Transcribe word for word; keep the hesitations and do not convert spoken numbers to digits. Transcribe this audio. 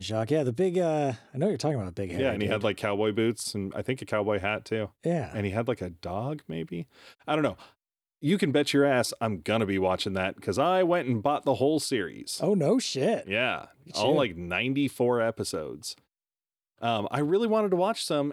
Jacques, yeah, the big, uh, I know what you're talking about, a big hair. Yeah, and he dude. had like cowboy boots and I think a cowboy hat too. Yeah. And he had like a dog maybe. I don't know. You can bet your ass I'm going to be watching that because I went and bought the whole series. Oh, no shit. Yeah. All like ninety-four episodes. Um, I really wanted to watch some